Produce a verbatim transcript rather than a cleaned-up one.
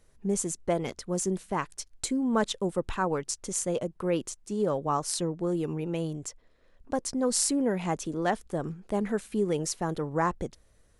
Missus Bennet was in fact too much overpowered to say a great deal while Sir William remained, but no sooner had he left them than her feelings found a rapid